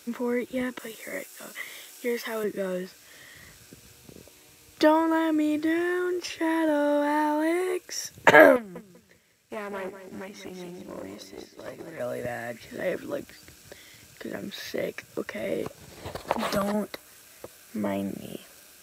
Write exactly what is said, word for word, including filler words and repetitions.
for it yet, but here it goes. Here's how it goes. Don't let me down, Shadow Alex. Yeah, my my singing voice is like really bad because I have like because I'm sick. Okay, don't mind me.